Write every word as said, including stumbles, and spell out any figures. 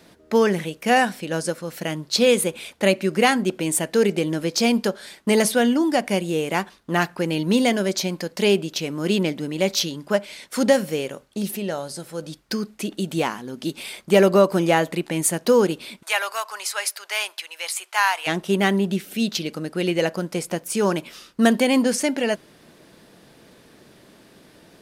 Paul Ricoeur, filosofo francese, tra i più grandi pensatori del Novecento, nella sua lunga carriera, nacque nel millenovecentotredici e morì nel duemilacinque, fu davvero il filosofo di tutti i dialoghi. Dialogò con gli altri pensatori, dialogò con i suoi studenti universitari, anche in anni difficili come quelli della contestazione, mantenendo sempre la